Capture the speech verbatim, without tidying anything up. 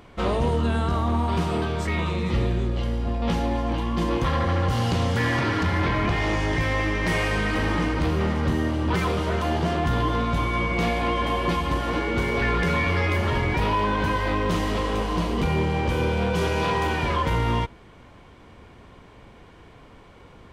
Hold on to you.